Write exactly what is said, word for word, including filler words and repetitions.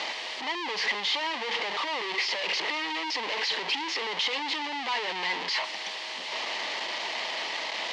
Members can share with their colleagues their experience and expertise in a changing environment.